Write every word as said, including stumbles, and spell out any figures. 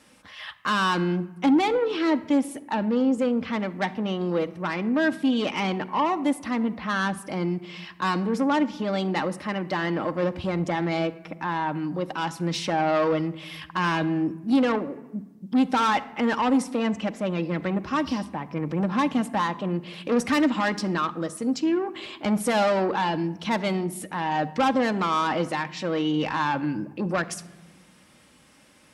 Um, and then we had this amazing kind of reckoning with Ryan Murphy, and all of this time had passed, and um, there was a lot of healing that was kind of done over the pandemic um, with us on the show. And, um, you know, we thought, and all these fans kept saying, are you going to bring the podcast back? You're going to bring the podcast back. And it was kind of hard to not listen to. And so um, Kevin's uh, brother-in-law is actually um, works